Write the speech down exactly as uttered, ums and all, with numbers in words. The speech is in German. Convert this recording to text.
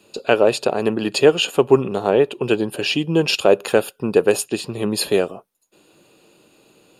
erreichte eine militärische Verbundenheit unter den verschiedenen Streitkräften der westlichen Hemisphäre.